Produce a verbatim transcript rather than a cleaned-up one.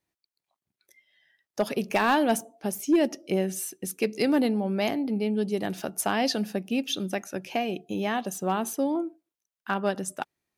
Doch egal, was passiert ist, es gibt immer den Moment, in dem du dir dann verzeihst und vergibst und sagst, okay, ja, das war so, aber das darf